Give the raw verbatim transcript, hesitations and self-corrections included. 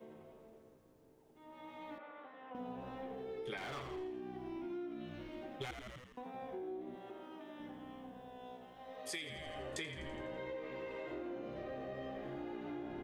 Claro, claro. Sí, sí.